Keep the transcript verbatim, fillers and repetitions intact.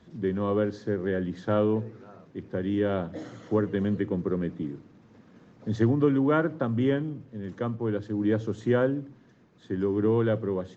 de no haberse realizado estaría fuertemente comprometido. En segundo lugar, también en el campo de la seguridad social se logró la aprobación